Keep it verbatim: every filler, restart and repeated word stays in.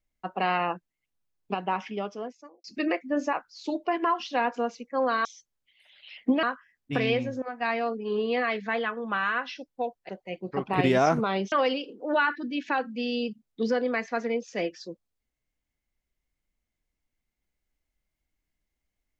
para dar filhotes, elas são submetidas a super maus tratos, elas ficam lá na, presas numa gaiolinha, aí vai lá um macho, qualquer técnica para isso, mas não, ele, o ato de, de dos animais fazerem sexo.